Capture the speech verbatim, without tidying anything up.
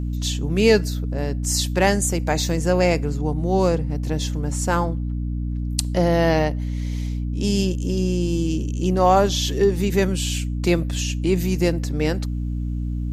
O medo, a desesperança e paixões alegres, o amor, a transformação. Uh, e, e, e nós vivemos tempos, evidentemente,